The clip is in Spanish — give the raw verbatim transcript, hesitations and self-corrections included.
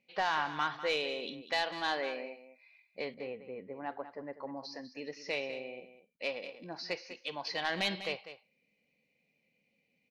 esta más de interna de, de, de, de una cuestión de cómo sentirse, eh, no sé si emocionalmente